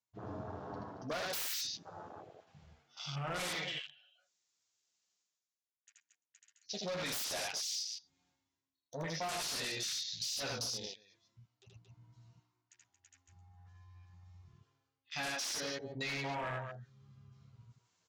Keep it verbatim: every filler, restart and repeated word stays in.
बस alright, take one of these stats. Only five saves, seven saves. Hat trick with Neymar.